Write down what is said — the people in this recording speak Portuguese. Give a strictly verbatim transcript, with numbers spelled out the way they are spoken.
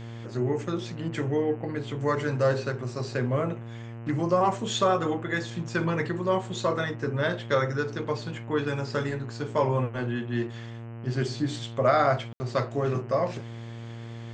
Mas eu vou fazer o seguinte, eu vou começar, eu vou agendar isso aí para essa semana e vou dar uma fuçada. Eu vou pegar esse fim de semana aqui, eu vou dar uma fuçada na internet, cara, que deve ter bastante coisa aí nessa linha do que você falou, né? De, de exercícios práticos, essa coisa e tal.